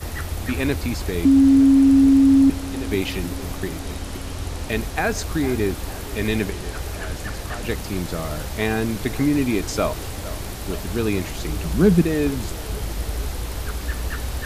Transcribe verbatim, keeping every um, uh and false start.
the N F T space, innovation and creativity. And as creative and innovative as these project teams are, and the community itself, with really interesting derivatives,